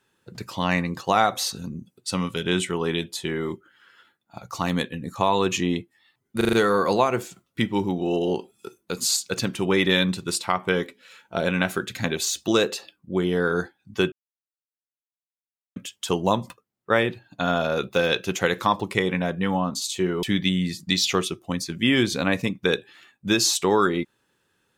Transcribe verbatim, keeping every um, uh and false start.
decline and collapse, and some of it is related to uh, climate and ecology. There are a lot of people who will attempt to wade into this topic uh, in an effort to kind of split where the to lump, right? Uh, that to try to complicate and add nuance to to these these sorts of points of views. And I think that this story